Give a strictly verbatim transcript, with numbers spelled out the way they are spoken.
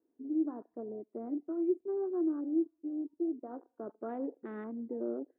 की बात कर लेते हैं। तो इसमें मैं बना रही हूँ cute C duck couple and